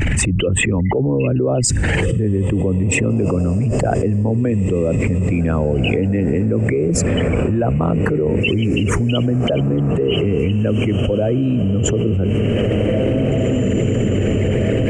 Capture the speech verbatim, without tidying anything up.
situación? ¿Cómo evaluás desde tu condición de economista el momento de Argentina hoy, en, el, en lo que es la macro y, y fundamentalmente en lo que por ahí nosotros